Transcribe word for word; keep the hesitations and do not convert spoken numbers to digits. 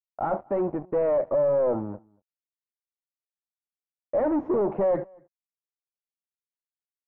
I think that that um every single character